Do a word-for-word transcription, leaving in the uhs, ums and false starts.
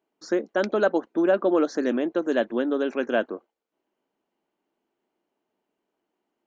tanto la postura como los elementos del atuendo del retrato.